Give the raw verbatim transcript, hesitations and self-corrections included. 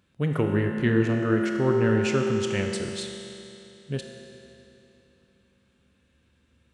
Winkle reappears under extraordinary circumstances.